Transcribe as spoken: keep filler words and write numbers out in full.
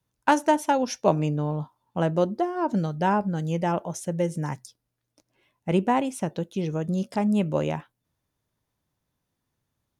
A zdá sa už pominul, lebo dávno, dávno nedal o sebe znať. Rybári sa totiž vodníka neboja.